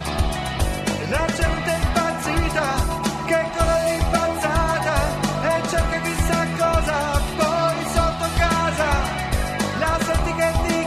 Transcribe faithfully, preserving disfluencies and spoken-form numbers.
La gente è impazzita, che cosa l'impazzata, e cerca chissà cosa, poi sotto casa, la senti che ti